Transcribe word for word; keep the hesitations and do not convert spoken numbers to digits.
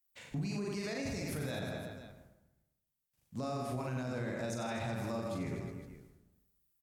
We would give anything for them. Love one another as I have loved you.